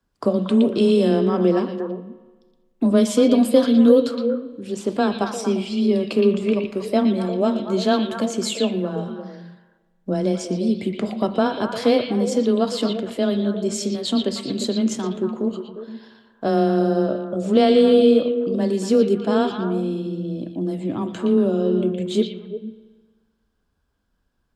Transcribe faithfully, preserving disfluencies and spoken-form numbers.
Cordoue et euh, Marbella. On va essayer d'en faire une autre. Je sais pas, à part Séville, euh, quelle autre ville on peut faire, mais à voir. Déjà, en tout cas, c'est sûr, on va, on va aller à Séville. Et puis pourquoi pas. Après, on essaie de voir si on peut faire une autre destination parce qu'une semaine, c'est un peu court. Euh, on voulait aller en Malaisie au départ, mais on a vu un peu euh, le budget.